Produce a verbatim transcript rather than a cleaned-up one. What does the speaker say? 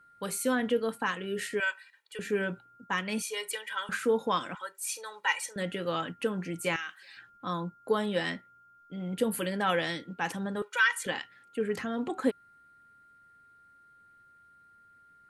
我希望这个法律是，就是把那些经常说谎，然后欺弄百姓的这个政治家，嗯，官员，嗯，政府领导人，把他们都抓起来，就是他们不可以。